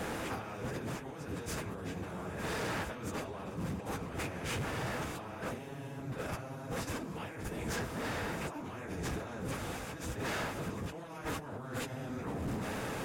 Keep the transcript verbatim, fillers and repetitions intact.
Uh, there was a disk conversion done on it. That was a lot of the bulk of my cache. Uh, and uh, just minor things. A lot of minor things. Uh, this, the door locks weren't working.